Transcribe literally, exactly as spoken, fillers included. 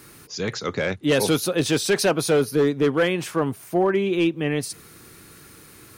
Six? Okay. Yeah, cool. So it's, it's just six episodes. They they range from forty-eight minutes